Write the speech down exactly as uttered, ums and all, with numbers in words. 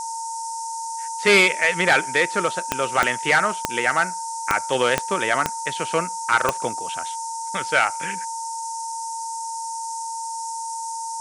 Sí, eh, mira, de hecho los, los valencianos le llaman a todo esto, le llaman, esos son arroz con cosas. O sea,